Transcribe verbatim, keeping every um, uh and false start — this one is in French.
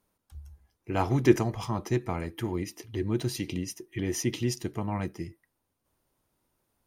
La route est empruntée par les touristes, les motocyclistes et les cyclistes pendant l'été.